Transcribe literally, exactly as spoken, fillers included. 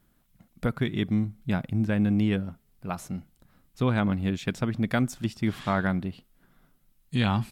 Böcke eben ja in seine Nähe lassen. So, Hermann Hirsch, jetzt habe ich eine ganz wichtige Frage an dich. Ja.